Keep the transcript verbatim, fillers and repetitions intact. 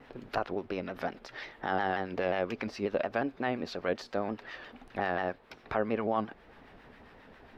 that will be an event. And uh, we can see the event name is a redstone uh, parameter one.